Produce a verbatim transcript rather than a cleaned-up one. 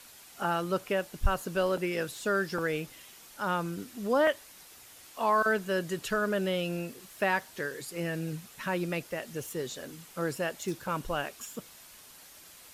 uh, look at the possibility of surgery. Um, what are the determining factors in how you make that decision, or is that too complex?